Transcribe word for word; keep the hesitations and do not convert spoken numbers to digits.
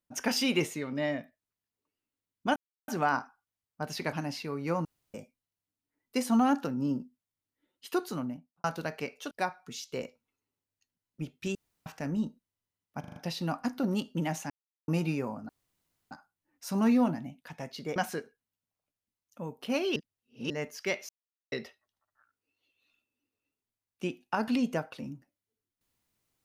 懐かしいですよね。まずは、私が話を読んで、で、その後に、一つのね、パートだけちょっとアップして、repeat after me 私の後に皆さん読めるような、そのようなね、形でいます。Okay, let's get started. The ugly duckling